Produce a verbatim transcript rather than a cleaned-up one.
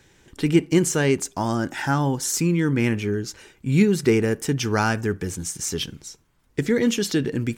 to get insights on how senior managers use data to drive their business decisions. If you're interested in becoming